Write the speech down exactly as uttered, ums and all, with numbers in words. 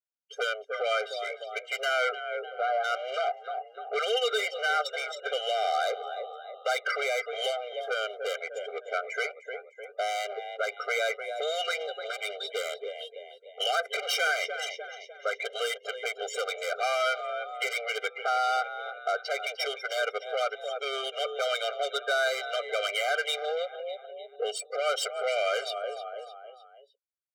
terms crisis, but you know, they are not. When all of these nasties collide, they create long-term damage to a country, and they create falling living standards. Life can change. They could lead to people selling their home, getting rid of a car, uh, taking children out of a private school, not going on holidays, not going out anymore. Well, surprise, surprise,